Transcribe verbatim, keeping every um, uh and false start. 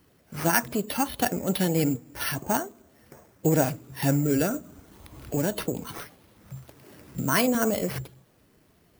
Sagt die Tochter im Unternehmen Papa oder Herr Müller oder Thomas? Mein Name ist